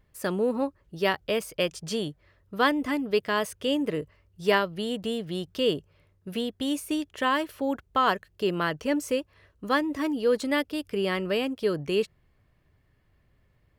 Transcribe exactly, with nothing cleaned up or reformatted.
समूहों या S H G, one धन विकास केंद्र या वी डी वी के, V P C try food park के माध्यम से वन धन योजना के क्रियान्वयन के उद्देश्य